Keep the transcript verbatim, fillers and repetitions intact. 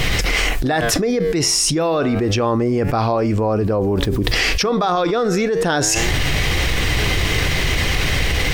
لطمه بسیاری به جامعه بهایی وارد آورده بود، چون بهایان زیر تاثیر